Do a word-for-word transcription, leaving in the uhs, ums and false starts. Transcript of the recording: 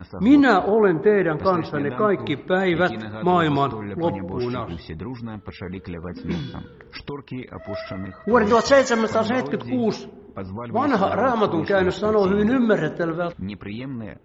Minä olen teidän kanssanne kaikki päivät maailman loppuun asti. Vuoden tuhatseitsemänsataaseitsemänkymmentäkuusi vanha Raamatun käännös sanoo hyvin ymmärrettävältä,